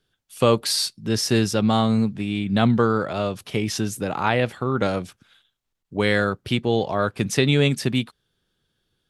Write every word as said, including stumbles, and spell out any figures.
Folks, this is among the number of cases that I have heard of where people are continuing to be